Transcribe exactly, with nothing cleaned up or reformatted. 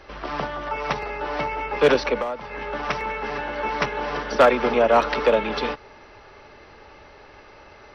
फिर उसके बाद सारी दुनिया राख की तरह नीचे।